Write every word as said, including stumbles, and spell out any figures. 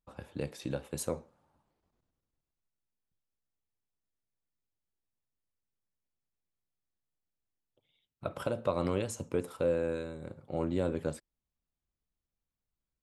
Réflexe, il a fait ça. Après, la paranoïa, ça peut être euh, en lien avec la